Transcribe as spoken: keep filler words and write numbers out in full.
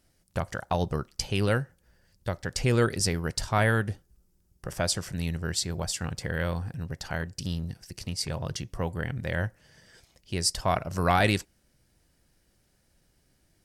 Doctor Albert Taylor. Doctor Taylor is a retired professor from the University of Western Ontario and a retired dean of the kinesiology program there. He has taught a variety of